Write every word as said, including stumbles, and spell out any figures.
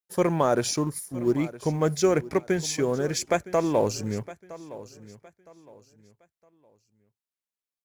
formare solfuri con maggiore propensione rispetto all'osmio.